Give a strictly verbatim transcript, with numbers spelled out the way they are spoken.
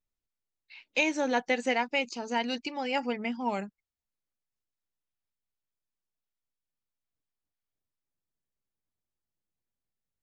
Eso es la tercera fecha, o sea, el último día fue el mejor.